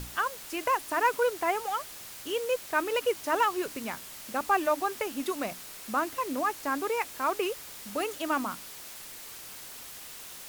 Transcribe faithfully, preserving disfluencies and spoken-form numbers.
ᱟᱢ ᱪᱮᱫᱟᱜ ᱥᱟᱨᱟ ᱜᱷᱩᱲᱤᱢ ᱛᱟᱭᱚᱢᱚᱜᱼᱟ? ᱤᱧ ᱱᱤᱛ ᱠᱟᱹᱢᱤ ᱞᱟᱹᱜᱤᱫ ᱪᱟᱞᱟᱜ ᱦᱩᱭᱩᱜ ᱛᱤᱧᱟ ᱾ ᱜᱟᱯᱟ ᱞᱚᱜᱚᱱ ᱛᱮ ᱦᱤᱡᱩᱜ ᱢᱮ, ᱵᱟᱝᱠᱷᱟᱱ ᱱᱚᱣᱟ ᱪᱟᱸᱫᱳ ᱨᱮᱭᱟᱜ ᱠᱟᱹᱣᱰᱤ ᱵᱟᱹᱧ ᱮᱢᱟᱢᱟ ᱾